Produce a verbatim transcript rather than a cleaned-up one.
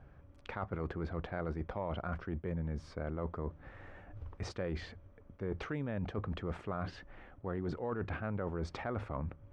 capital to his hotel as he thought after he'd been in his uh, local estate. The three men took him to a flat where he was ordered to hand over his telephone